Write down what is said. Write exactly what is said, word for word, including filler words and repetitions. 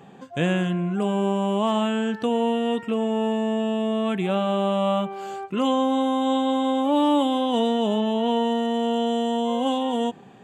En lo alto gloria, gloria.